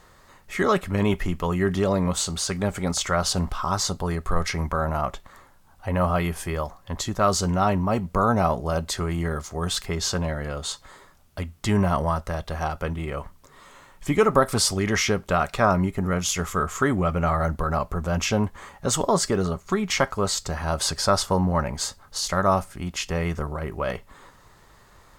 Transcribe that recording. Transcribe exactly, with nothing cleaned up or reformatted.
If you're like many people, you're dealing with some significant stress and possibly approaching burnout. I know how you feel. In two thousand nine, my burnout led to a year of worst-case scenarios. I do not want that to happen to you. If you go to breakfast leadership dot com, you can register for a free webinar on burnout prevention, as well as get as a free checklist to have successful mornings. Start off each day the right way.